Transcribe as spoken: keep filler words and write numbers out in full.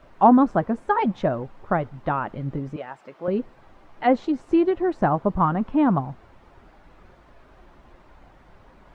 Almost like a sideshow!" cried Dot enthusiastically, as she seated herself upon a camel.